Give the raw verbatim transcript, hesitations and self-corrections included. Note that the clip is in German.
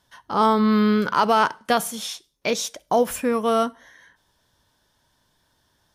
Ähm, aber dass ich echt aufhöre,